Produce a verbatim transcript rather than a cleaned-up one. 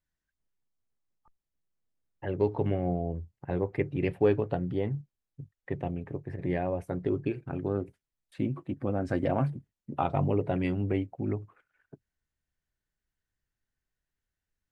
Algo como algo que tire fuego también, que también creo que sería bastante útil. Algo, sí, tipo lanzallamas. Hagámoslo también un vehículo.